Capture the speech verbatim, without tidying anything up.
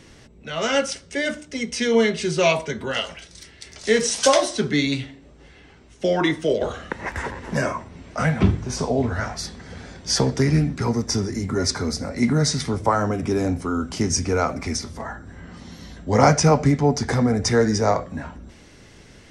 Now that's fifty-two inches off the ground. It's supposed to be forty-four. Now, I know, this is an older house. So they didn't build it to the egress codes. Now, egress is for firemen to get in, for kids to get out in case of fire. Would I tell people to come in and tear these out? No.